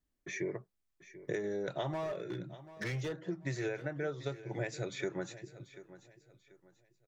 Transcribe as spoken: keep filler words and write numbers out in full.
Yaşıyorum. Ee, ama e, güncel Türk dizilerinden biraz uzak durmaya çalışıyorum açıkçası.